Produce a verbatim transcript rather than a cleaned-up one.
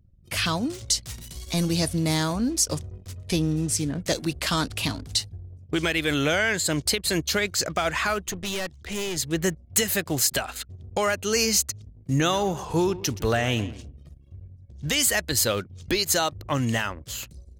count, and we have nouns or things, you know, that we can't count. We might even learn some tips and tricks about how to be at peace with the difficult stuff, or at least know who to blame. This episode beats up on nouns.